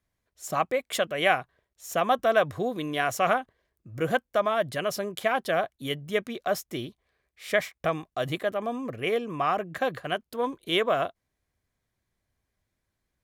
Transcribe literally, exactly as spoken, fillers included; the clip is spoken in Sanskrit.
सापेक्षतया समतलभूविन्यासः, बृहत्तमा जनसङ्ख्या च यद्यपि अस्ति, षष्ठम् अधिकतमं रेल्मार्गघनत्वम् एव अस्ति।